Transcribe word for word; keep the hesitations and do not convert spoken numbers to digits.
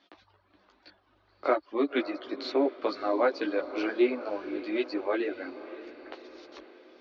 Как выглядит лицо познавателя желейного медведя Валеры?